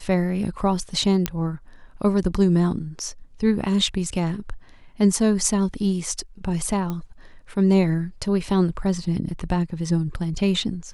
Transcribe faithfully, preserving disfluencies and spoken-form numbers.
ferry across the Shantor, over the Blue Mountains, through Ashby's Gap, and so southeast by south from there till we found the president at the back of his own plantations.